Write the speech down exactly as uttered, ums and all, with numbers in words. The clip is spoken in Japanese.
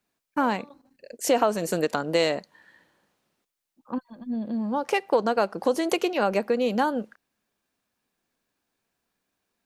はい。シェアハウスに住んでたんで、うんうんうん。まあ結構長く、個人的には逆になん